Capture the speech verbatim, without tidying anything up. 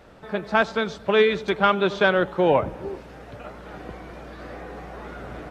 Contestants, please to come to center court.